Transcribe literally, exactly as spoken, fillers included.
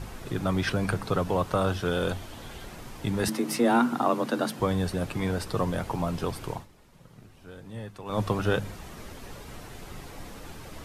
jedna myšlienka, ktorá bola tá, že investícia, alebo teda spojenie s nejakým investorom je ako manželstvo. Že nie je to len o tom, že